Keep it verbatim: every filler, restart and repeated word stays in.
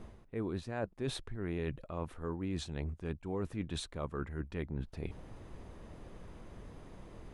It was at this period of her reasoning that Dorothy discovered her dignity.